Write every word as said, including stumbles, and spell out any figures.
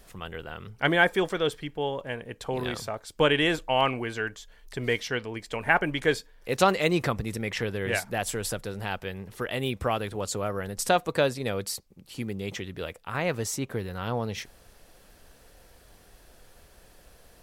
from under them. I mean, I feel for those people, and it totally yeah. sucks. But it is on Wizards to make sure the leaks don't happen, because it's on any company to make sure there's yeah. that sort of stuff doesn't happen for any product whatsoever. And it's tough because, you know, it's human nature to be like, I have a secret and I want to. Sh-